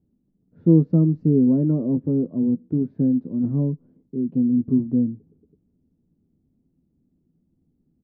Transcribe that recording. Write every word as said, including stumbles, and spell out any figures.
So some say, why not offer our two cents on how it can improve then?